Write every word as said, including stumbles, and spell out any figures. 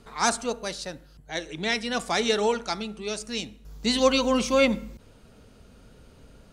Asked you a question. Imagine a five-year-old coming to your screen. This is what you're going to show him.